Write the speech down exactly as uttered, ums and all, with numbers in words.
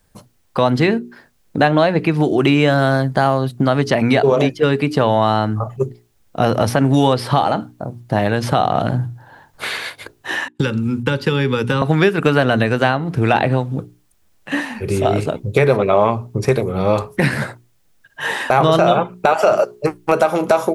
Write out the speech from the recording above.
Còn chứ, đang nói về cái vụ đi ờ, tao nói về trải nghiệm Đùa đi đấy. chơi cái trò ờ, ở ở Sun World sợ lắm. Thể là sợ lần tao chơi mà tao không biết được có lần lần này có dám thử lại không. Thử Sợ đi, sợ. không chết đâu mà lo, không chết đâu mà lo. Tao cũng Nó sợ nó lắm, tao sợ nhưng mà tao không tao không